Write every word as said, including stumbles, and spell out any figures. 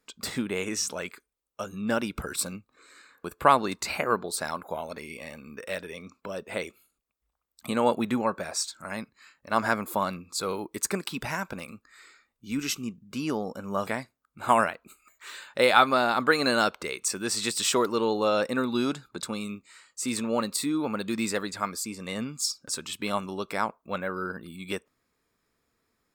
two days like a nutty person with probably terrible sound quality and editing. But hey, you know what? We do our best, right? And I'm having fun, so it's going to keep happening. You just need to deal and love, okay? All right. Hey, I'm uh, I'm bringing an update. So this is just a short little uh, interlude between season one and two. I'm going to do these every time the season ends. So just be on the lookout whenever you get